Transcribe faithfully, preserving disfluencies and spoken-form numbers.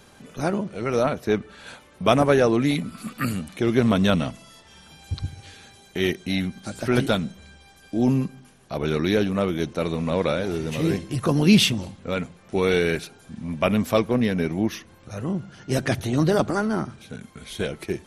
Claro. Es verdad. Este, van a Valladolid, creo que es mañana, eh, y Hasta fletan aquí. un... A Valladolid hay un ave que tarda una hora, ¿eh? Desde Madrid. Sí, y comodísimo. Bueno, pues van en Falcon y en Airbus. Claro. Y a Castellón de la Plana. Sí, o sea que...